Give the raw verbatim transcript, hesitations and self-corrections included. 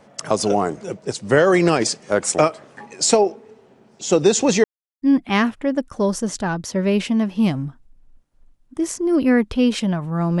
How's the wine? Uh, it's very nice. Excellent. Uh, so, so this was your... After the closest observation of him, this new irritation of Roman